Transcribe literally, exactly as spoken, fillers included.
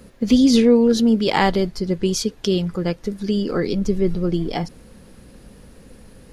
These rules may be added to the basic game collectively or individually as